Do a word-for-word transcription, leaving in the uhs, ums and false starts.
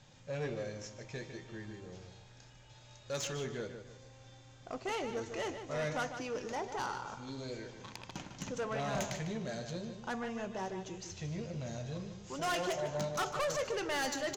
Anyways, I can't get greedy though. That's really good. Okay, that's good. I'll right. talk to you later. Later. Because I'm running wow, out of... Can you imagine? I'm running out of battery juice. Can you imagine? Well, no, I can't. Of course I can imagine. I